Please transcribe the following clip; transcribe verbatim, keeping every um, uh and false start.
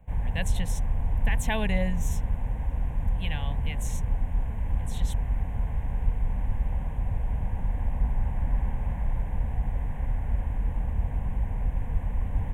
That's just, that's how it is. You know, it's, it's just,